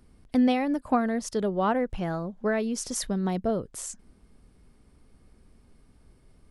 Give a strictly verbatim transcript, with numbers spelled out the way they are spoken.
And there in the corner stood a water pail where I used to swim my boats.